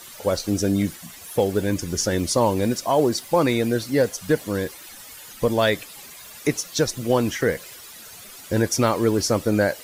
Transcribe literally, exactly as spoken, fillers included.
questions and you fold it into the same song. And it's always funny, and there's, yeah, it's different, but like, it's just one trick. And it's not really something that